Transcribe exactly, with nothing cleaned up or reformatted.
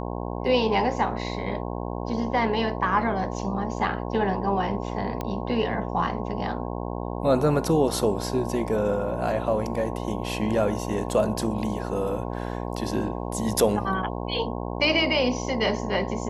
对，两个小时，就是在没有打扰的情况下就能够完成一对耳环这个样。哇，那么做首饰这个爱好应该挺需要一些专注力和就是集中啊。对对对对，是的是的，就是